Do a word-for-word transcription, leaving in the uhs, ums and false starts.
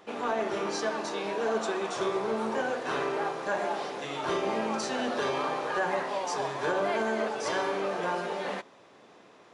怀里想起了最初的感慨，第一次等待，此刻才来。